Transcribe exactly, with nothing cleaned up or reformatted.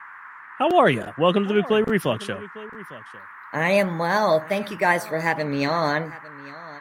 How are you? Welcome to the Big Play Reflux Show. I am well. Thank you guys for having me on.